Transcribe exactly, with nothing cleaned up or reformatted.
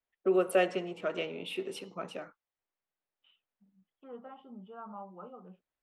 如果在经济条件允许的情况下。是，但是你知道吗？我有的